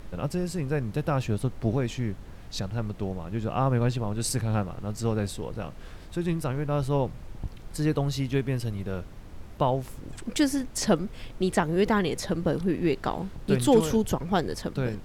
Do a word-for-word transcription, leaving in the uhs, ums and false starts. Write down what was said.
然后这些事情在你在大学的时候不会去想太么多嘛，就觉得啊没关系嘛，我就试看看嘛，然后之后再说这样。所以就你长越大的时候，这些东西就会变成你的包袱，就是成你长越大，你的成本会越高，你做出转换的成本。对，